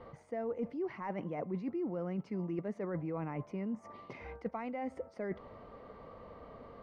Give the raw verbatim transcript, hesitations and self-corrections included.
So if you haven't yet, would you be willing to leave us a review on iTunes? To find us, search